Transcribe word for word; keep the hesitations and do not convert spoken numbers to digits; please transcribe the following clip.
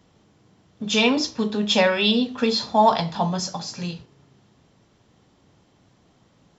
James Puthucheary Chris Ho and Thomas Oxley